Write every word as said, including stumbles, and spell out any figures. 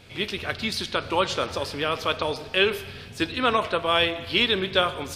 wirklich aktivste Stadt Deutschlands aus dem Jahre zweitausendelf sind immer noch dabei, jeden Mittag um